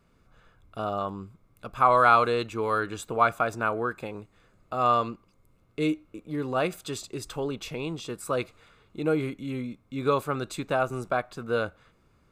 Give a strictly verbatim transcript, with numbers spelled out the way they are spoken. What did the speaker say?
um, a power outage or just the Wi-Fi is not working, um, it your life just is totally changed. It's like, you know, you you you go from the two thousands back to the